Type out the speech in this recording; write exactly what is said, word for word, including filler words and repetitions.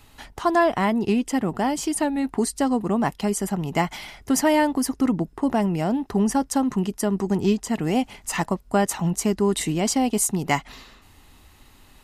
터널 안 일 차로가 시설물 보수 작업으로 막혀 있어서입니다. 또 서해안고속도로 목포 방면 동서천 분기점 부근 일 차로에 작업과 정체도 주의하셔야겠습니다.